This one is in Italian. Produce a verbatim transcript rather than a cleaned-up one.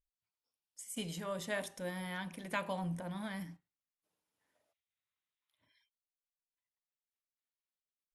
Sì, sì, dicevo certo, eh, anche l'età conta, no? Eh.